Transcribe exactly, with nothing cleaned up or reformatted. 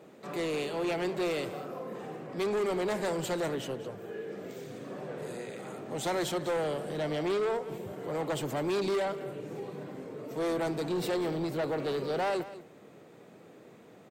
Que obviamente vengo un homenaje a González Risotto. Eh, González Risotto era mi amigo, conozco a su familia, fue durante quince años ministro de la Corte Electoral.